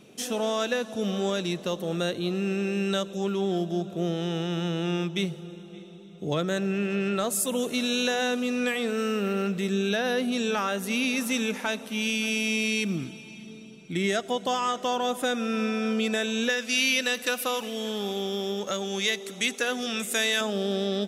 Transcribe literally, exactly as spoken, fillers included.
بشرى لكم ولتطمئن قلوبكم به وما النصر إلا من عند الله العزيز الحكيم ليقطع طرفا من الذين كفروا أو يكبتهم فينقلبوا